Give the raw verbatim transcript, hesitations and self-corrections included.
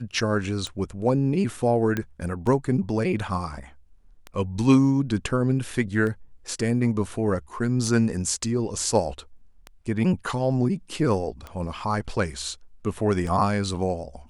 charges with one knee forward and a broken blade high. A blue, determined figure standing before a crimson and steel assault, getting calmly killed on a high place before the eyes of all.